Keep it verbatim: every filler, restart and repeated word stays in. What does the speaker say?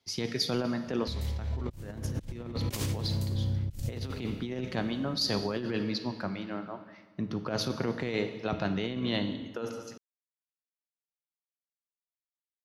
Decía que solamente los obstáculos le dan sentido a los propósitos. Eso que impide el camino se vuelve el mismo camino, ¿no? En tu caso creo que la pandemia y todas estas